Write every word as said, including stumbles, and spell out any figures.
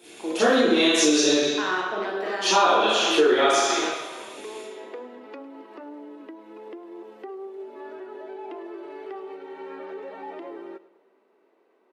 Turning dances in childish curiosity.